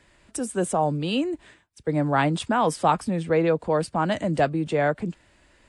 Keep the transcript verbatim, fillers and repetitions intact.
What does this all mean? Let's bring in Ryan Schmelz, Fox News radio correspondent and W J R con-